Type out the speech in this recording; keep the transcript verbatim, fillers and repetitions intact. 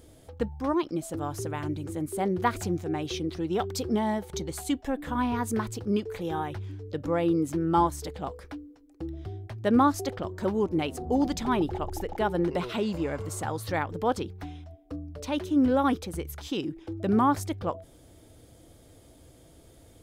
the brightness of our surroundings and send that information through the optic nerve to the suprachiasmatic nuclei, the brain's master clock. The master clock coordinates all the tiny clocks that govern the behaviour of the cells throughout the body. Taking light as its cue, the master clock